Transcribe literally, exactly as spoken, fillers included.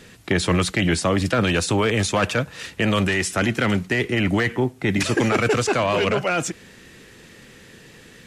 que son los que yo he estado visitando. Ya estuve en Soacha, en donde está literalmente el hueco que él hizo con una retroexcavadora.